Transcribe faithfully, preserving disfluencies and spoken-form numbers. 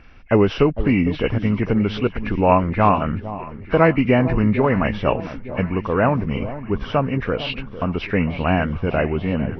I was so pleased at having given the slip to Long John that I began to enjoy myself and look around me with some interest on the strange land that I was in.